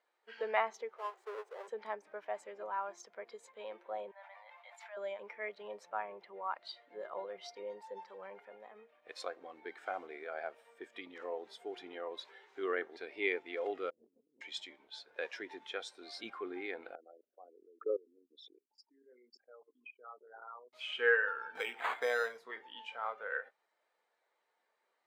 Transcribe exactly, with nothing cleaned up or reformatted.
The master classes, and sometimes the professors allow us to participate and play in them, and it's really encouraging and inspiring to watch the older students and to learn from them. It's like one big family. I have fifteen-year-olds, fourteen-year-olds who are able to hear the older students. They're treated just as equally, and, and I find it really good. Students help each other out, share the experience with each other.